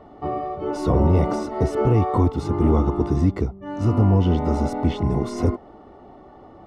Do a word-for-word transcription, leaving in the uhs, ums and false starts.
Somniex е спрей, който се прилага под езика, за да можеш да заспиш неусетно.